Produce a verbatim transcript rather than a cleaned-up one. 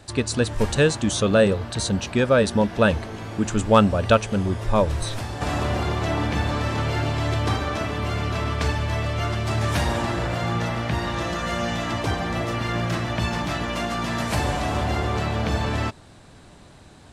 Gets Les Portes du Soleil to Saint Gervais Mont Blanc, which was won by Dutchman Wout Poels.